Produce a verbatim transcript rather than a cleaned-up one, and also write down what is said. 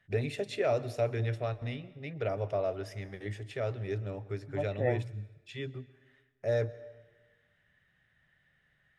bem chateado, sabe? Eu não ia falar nem, nem brava a palavra, assim, é meio chateado mesmo, é uma coisa que eu já não vejo Boto. tão sentido. É,